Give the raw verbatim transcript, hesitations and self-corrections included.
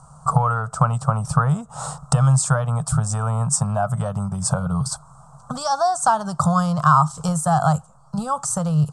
quarter of twenty twenty-three, demonstrating its resilience in navigating these hurdles. The other side of the coin, Alf, is that like New York City